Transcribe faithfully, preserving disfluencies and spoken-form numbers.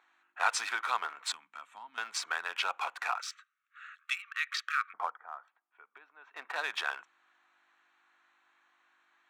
Herzlich willkommen zum Performance Manager Podcast, dem Expertenpodcast für Business Intelligence.